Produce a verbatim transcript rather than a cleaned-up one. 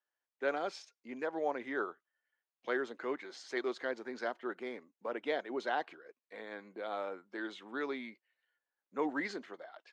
than us, you never want to hear players and coaches say those kinds of things after a game. But again, it was accurate, and uh, there's really no reason for that.